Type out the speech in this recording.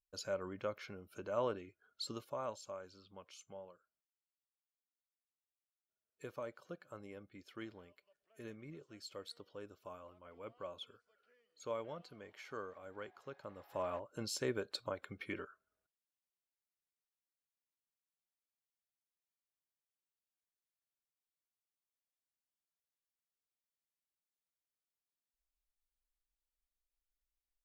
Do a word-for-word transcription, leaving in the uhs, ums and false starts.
has had a reduction in fidelity, so the file size is much smaller. If I click on the M P three link, it immediately starts to play the file in my web browser, so I want to make sure I right-click on the file and save it to my computer.